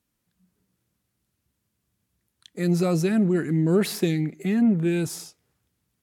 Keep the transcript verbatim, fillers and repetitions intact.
In Zazen, we're immersing in this